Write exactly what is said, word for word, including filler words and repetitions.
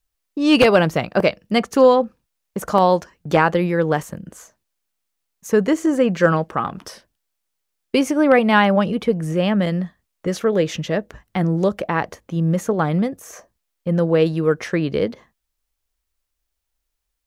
You get what I'm saying. Okay, next tool is called Gather Your Lessons. So this is a journal prompt. Basically, right now, I want you to examine this relationship and look at the misalignments in the way you were treated.